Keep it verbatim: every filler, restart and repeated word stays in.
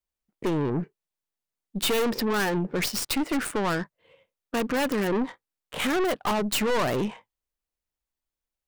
theme. James one, verses two through four. My brethren, count it all joy